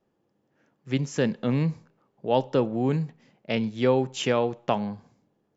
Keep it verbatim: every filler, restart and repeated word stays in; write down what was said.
Vincent Ng Walter Woon and Yeo Cheow Tong